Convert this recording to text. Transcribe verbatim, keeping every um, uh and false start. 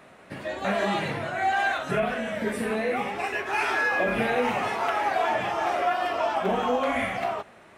Done for today? Okay. One more.